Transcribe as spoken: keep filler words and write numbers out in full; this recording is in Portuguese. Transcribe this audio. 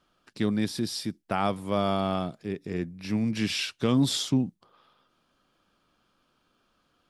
que eu necessitava é, é, de um descanso